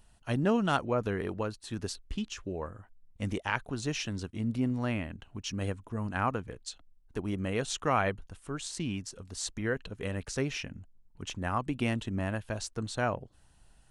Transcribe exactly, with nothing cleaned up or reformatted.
I know not whether it was to this peach war and the acquisitions of Indian land which may have grown out of it, that we may ascribe the first seeds of the spirit of annexation which now began to manifest themselves.